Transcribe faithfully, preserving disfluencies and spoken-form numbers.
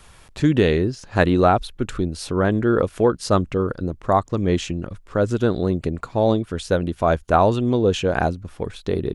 Two days had elapsed between the surrender of Fort Sumter and the proclamation of President Lincoln calling for seventy-five thousand militia as before stated.